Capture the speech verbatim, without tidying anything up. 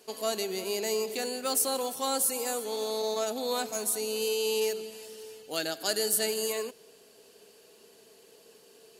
ينقلب إليك البصر خاسئا وهو حسير ولقد زينا